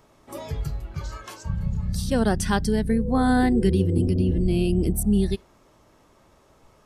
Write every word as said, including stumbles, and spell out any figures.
Kia ora tātou everyone. Good evening, good evening. It's me.